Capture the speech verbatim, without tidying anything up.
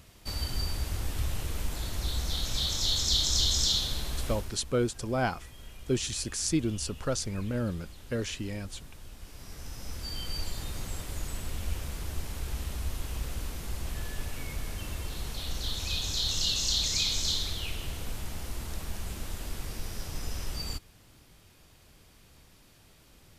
Felt disposed to laugh, though she succeeded in suppressing her merriment ere she answered.